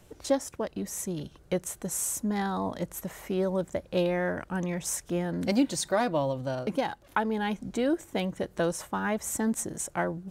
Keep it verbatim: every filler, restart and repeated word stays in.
Just what you see. It's the smell, it's the feel of the air on your skin. And you describe all of that. Yeah, I mean, I do think that those five senses are